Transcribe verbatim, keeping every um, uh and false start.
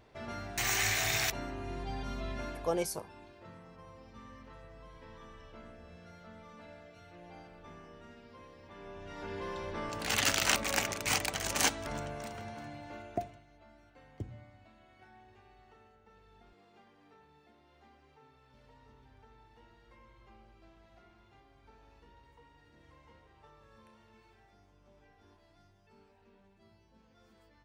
Con eso.